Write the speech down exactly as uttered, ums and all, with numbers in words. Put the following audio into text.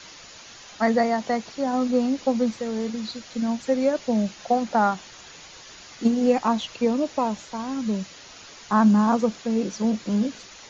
Mas aí até que alguém convenceu eles de que não seria bom contar. E acho que ano passado a NASA fez um, um